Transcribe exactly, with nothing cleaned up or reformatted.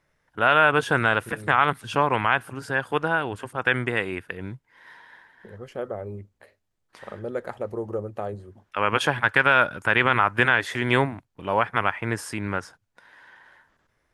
لا لا يا باشا، انا لففني مم. العالم في شهر ومعايا الفلوس هياخدها وشوف هتعمل بيها ايه، فاهمني؟ يا باشا عيب عليك، اعمل لك احلى بروجرام انت عايزه. طب يا باشا احنا كده تقريبا عدينا عشرين يوم لو احنا رايحين الصين مثلا.